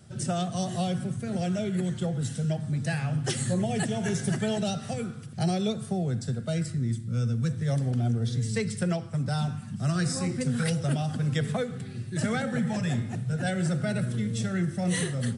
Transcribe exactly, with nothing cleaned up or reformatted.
But, uh, I, I fulfil, I know your job is to knock me down, but my job is to build up hope. And I look forward to debating these further with the Honourable Member as she seeks to knock them down, and I seek to build them up and give hope to everybody that there is a better future in front of them.